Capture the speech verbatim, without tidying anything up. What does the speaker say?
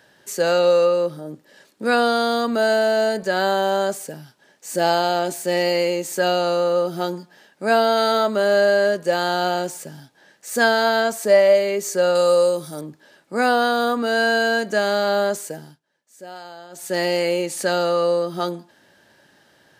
Sohang Ramadasa Sa Se Sohang Ramadasa Sa Se Sohang Ramadasa Sa Se Sohang